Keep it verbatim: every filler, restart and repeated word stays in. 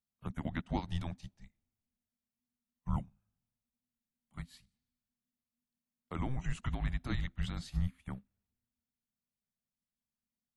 Interrogatoire d'identité. Long. Précis. Allons jusque dans les détails les plus insignifiants.